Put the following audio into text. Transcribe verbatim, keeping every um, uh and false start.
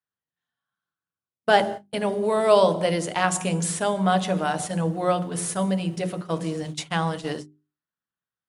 But in a world that is asking so much of us, in a world with so many difficulties and challenges,